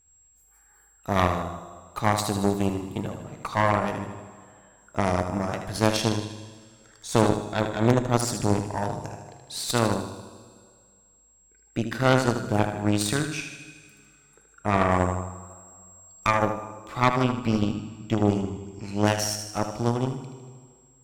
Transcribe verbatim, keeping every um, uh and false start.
um, cost of moving, you know, my car and uh, my possession. So I, I'm in the process of doing all of that. So because of that research, um, I'll probably be doing less uploading